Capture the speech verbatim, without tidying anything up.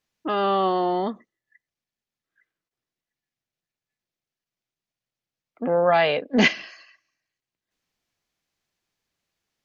Oh, right.